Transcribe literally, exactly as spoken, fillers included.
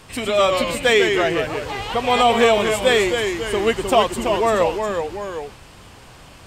to the uh, to the stage right here. Come on over here on the stage so we can talk to the world.